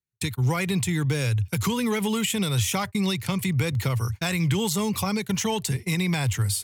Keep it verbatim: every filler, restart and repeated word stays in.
Tick right into your bed. A cooling revolution and a shockingly comfy bed cover, adding dual zone climate control to any mattress.